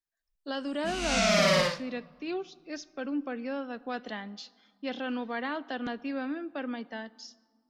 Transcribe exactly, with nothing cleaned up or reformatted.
La durada dels càrrecs directius és per un període de quatre anys i es renovarà alternativament per meitats.